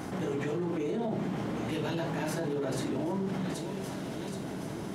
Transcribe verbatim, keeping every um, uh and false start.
Pero yo lo veo, que va a la casa de oración.